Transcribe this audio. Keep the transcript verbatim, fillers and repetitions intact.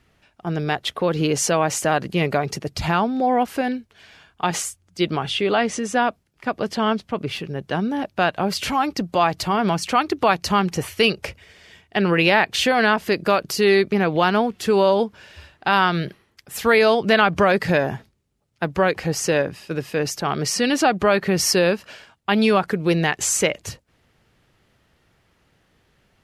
on the match court here. So I started, you know, going to the towel more often. I did my shoelaces up a couple of times. Probably shouldn't have done that, but I was trying to buy time. I was trying to buy time to think and react. Sure enough, it got to, you know, one all, two all, um, three all. Then I broke her. I broke her serve for the first time. As soon as I broke her serve, I knew I could win that set.